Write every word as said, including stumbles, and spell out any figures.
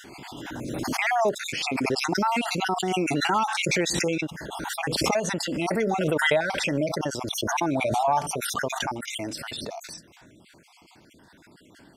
Narrow-vision of the time-knowing and not interesting is present in every one of the reaction mechanisms along with author scope transfer steps.